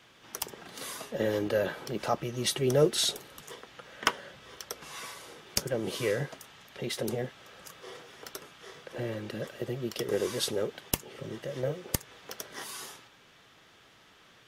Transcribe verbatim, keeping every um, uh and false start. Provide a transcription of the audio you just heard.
And uh, we copy these three notes, put them here, paste them here, and uh, I think we get rid of this note. You don't need that note.